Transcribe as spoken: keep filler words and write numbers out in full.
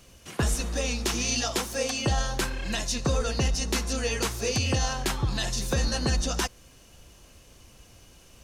Hace painkiller o feira, nace coro nace titulero feira, nace fenda nacho